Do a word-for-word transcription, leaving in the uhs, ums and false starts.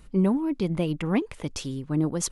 Nor did they drink the tea when it was